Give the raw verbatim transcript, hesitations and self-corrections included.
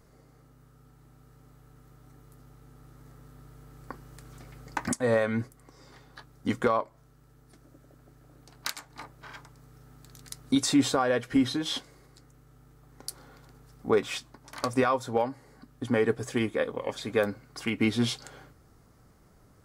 Um, you've got your two side edge pieces, which of the outer one is made up of three, obviously again three pieces.